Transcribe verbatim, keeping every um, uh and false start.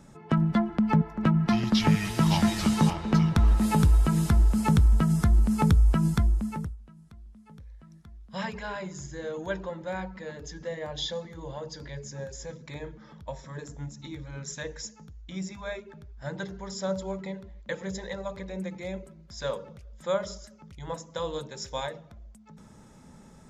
Hi guys, uh, welcome back. Uh, today I'll show you how to get the save game of Resident Evil six. Easy way, one hundred percent working, everything unlocked in the game. So first you must download this file.